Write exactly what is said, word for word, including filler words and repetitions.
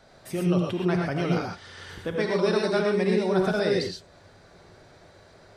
Nocturna española. Pepe Cordero, ¿qué tal? Bienvenido, buenas tardes.